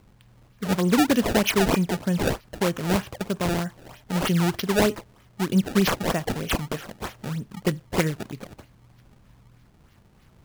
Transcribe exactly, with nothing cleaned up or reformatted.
You have a little bit of saturation difference toward the left of the bar, and as you move to the right, you increase the saturation difference. And there's what you get.